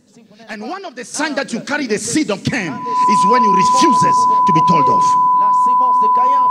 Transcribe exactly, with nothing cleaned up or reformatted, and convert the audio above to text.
And one of the signs that you carry the seed of Cain is when you refuses to be told off.